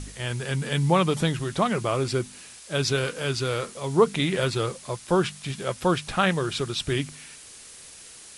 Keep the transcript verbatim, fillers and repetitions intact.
And, and and one of the things we were talking about is that as a as a, a rookie, as a, a first a first timer, so to speak,